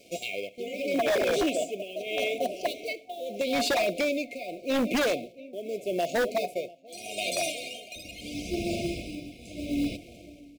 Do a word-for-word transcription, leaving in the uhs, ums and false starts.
来的，是什么呢？等一下给你看影片，我们怎么喝咖啡。来来。